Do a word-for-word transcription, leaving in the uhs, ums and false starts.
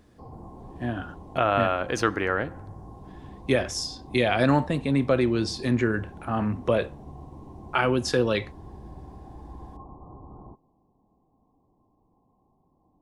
Yeah. Uh, yeah. Is everybody all right? Yes. Yeah, I don't think anybody was injured, um, but I would say, like,